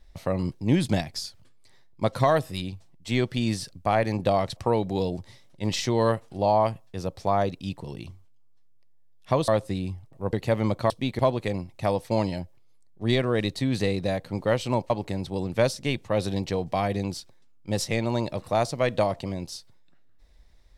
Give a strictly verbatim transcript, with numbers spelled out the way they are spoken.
from Newsmax. McCarthy, G O P's Biden docs probe will ensure law is applied equally. House McCarthy, Representative Kevin McCarthy, Speaker, Republican, California, reiterated Tuesday that congressional Republicans will investigate President Joe Biden's mishandling of classified documents